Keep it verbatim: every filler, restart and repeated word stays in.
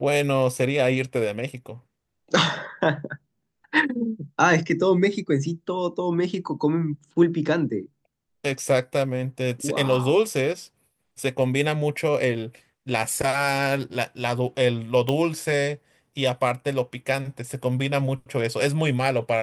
Bueno, sería irte de México. Ah, es que todo México en sí, todo, todo México comen full picante. Exactamente. S- En los Wow. dulces se combina mucho el, la sal, la, la du- el- lo dulce y aparte lo picante. Se combina mucho eso. Es muy malo